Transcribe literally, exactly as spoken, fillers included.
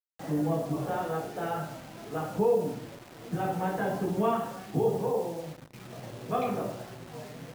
Semua buta, rata, lakung, gelap mata semua bohong. Bangun tak?